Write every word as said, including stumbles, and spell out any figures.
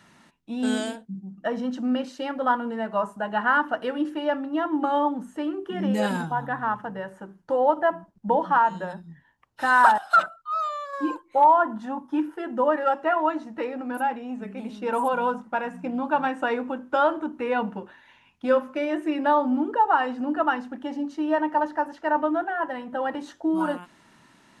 E Ah, a gente mexendo lá no negócio da garrafa, eu enfiei a minha mão sem querer numa não. garrafa dessa, toda borrada. Cara, que ódio, que fedor. Eu até hoje tenho no meu nariz aquele cheiro horroroso que parece que nunca mais saiu por tanto tempo. Que eu fiquei assim, não, nunca mais, nunca mais, porque a gente ia naquelas casas que era abandonada, né? Então era escura, Claro.